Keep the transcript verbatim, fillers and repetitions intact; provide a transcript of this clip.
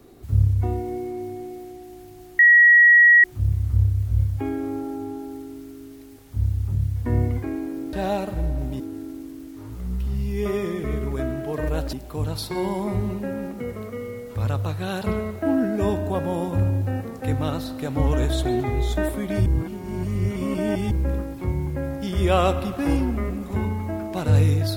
Quiero emborrachar mi corazón para pagar un loco amor que más que amor es un sufrir. Y aquí vengo para eso.